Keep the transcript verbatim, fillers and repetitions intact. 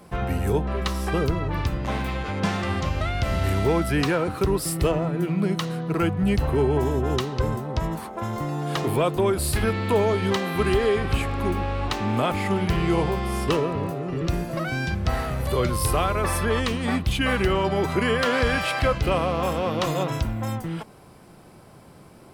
Бьется мелодия хрустальных родников, водой святою в речку нашу льется. Вдоль зарослей черемух речка та